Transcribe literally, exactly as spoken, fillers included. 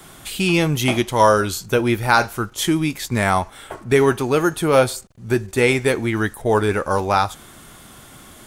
P M G guitars that we've had for two weeks now. They were delivered to us the day that we recorded our last